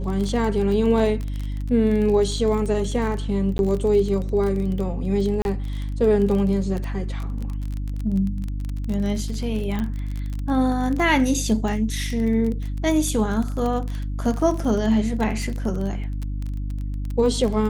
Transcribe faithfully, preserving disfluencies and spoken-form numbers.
欢夏天了，因为嗯，我希望在夏天多做一些户外运动，因为现在这边冬天实在太长了。嗯，原来是这样。嗯、呃，那你喜欢吃？那你喜欢喝可口可乐还是百事可乐呀？我喜欢